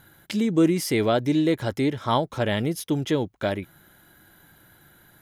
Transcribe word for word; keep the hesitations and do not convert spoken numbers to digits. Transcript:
इतली बरी सेवा दिल्ले खातीर हांव खऱ्यांनीच तुमचें उपकारी.